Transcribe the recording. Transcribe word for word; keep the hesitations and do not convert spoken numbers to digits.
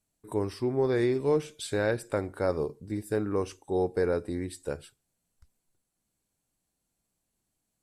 El consumo de higos se ha estancado, dicen los cooperativistas.